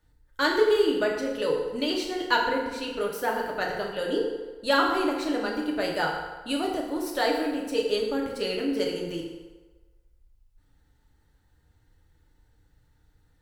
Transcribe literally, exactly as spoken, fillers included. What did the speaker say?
అందుకే ఈ బడ్జెట్లో నేషనల్ అప్రెంటిస్షిప్ ప్రోత్సాహక పథకంలోని యాభై లక్షల మందికి పైగా యువతకు స్టైఫండ్ ఇచ్చే ఏర్పాటు చేయడం జరిగింది.